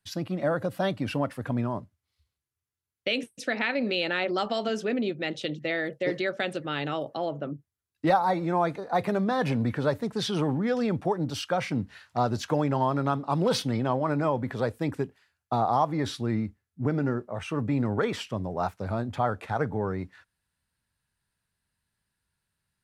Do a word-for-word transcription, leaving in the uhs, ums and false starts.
was thinking, Erica, thank you so much for coming on. Thanks for having me. And I love all those women you've mentioned. They're they're dear friends of mine, all, all of them. Yeah, I, you know, I, I can imagine, because I think this is a really important discussion uh, that's going on, and I'm, I'm listening. I want to know, because I think that uh, obviously women are, are sort of being erased on the left, the entire category